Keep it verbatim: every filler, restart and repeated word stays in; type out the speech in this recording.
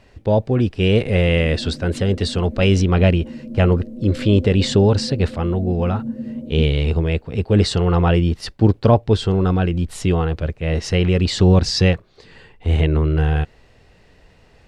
Popoli che eh, sostanzialmente sono paesi magari che hanno infinite risorse, che fanno gola e, come, e quelle sono una maledizione, purtroppo sono una maledizione, perché se hai le risorse eh, non...